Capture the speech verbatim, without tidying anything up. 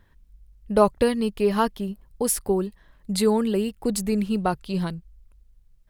Doctor ਨੇ ਕਿਹਾ ਕੀ ਉਸ ਕੋਲ ਜਿਉਣ ਲਈ ਕੁੱਝ ਦਿਨ ਹੀ ਬਾਕੀ ਹਨ।